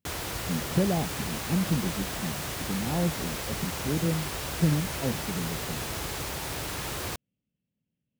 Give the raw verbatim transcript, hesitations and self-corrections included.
Und Teller für die Ankenbesitzer, hinaus und Episoden können ausgebildet werden.